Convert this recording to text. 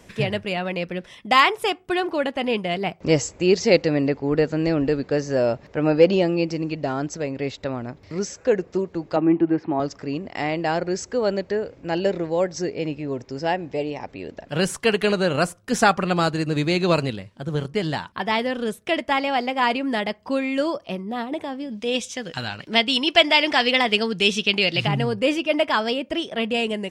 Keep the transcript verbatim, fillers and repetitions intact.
ഒക്കെയാണ് പ്രിയാമണി എപ്പോഴും. ഡാൻസ് എപ്പോഴും കൂടെ തന്നെ ഉണ്ട് അല്ലേ? യെസ്, തീർച്ചയായിട്ടും എന്റെ കൂടെ തന്നെ ഉണ്ട്. Because from A very young age എനിക്ക് ഡാൻസ് ഭയങ്കര ഇഷ്ടമാണ്. റിസ്ക് എടുത്തു to come in to the small screen and ആ റിസ്ക് വന്നിട്ട് നല്ല റിവാർഡ്സ് എനിക്ക് കൊടുത്തു. So I am very happy with that. Risk എടുക്കുന്നത് റിസ്ക് സാപ്പിടുന്ന മാതിരി എന്ന് വിവേക് പറഞ്ഞില്ലേ, അത് വെറുതെ അല്ല. അതായത് റിസ്ക് എടുത്താലേ വല്ല കാര്യം നടക്കുള്ളൂ എന്നാണ് കവി ഉദ്ദേശിച്ചത്. അതാണ്. അത് ഇനിയിപ്പോ എന്തായാലും കവികൾ അധികം ഉദ്ദേശിക്കേണ്ടി വരില്ല, കാരണം ഉദ്ദേശിക്കേണ്ട കവയത്രി റെഡിയായി